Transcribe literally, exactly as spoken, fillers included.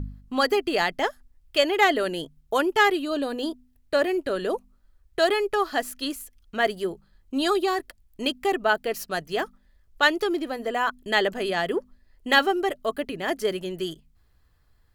మొదటి ఆట కెనడాలోని ఒంటారియోలోని టొరంటోలో Toronto Huskies మరియు న్యూయార్క్ నిక్కర్ బాకర్స్ మధ్య పంతొమ్మిది వందల నలభై ఆరు నవంబర్ ఒకటిన జరిగింది.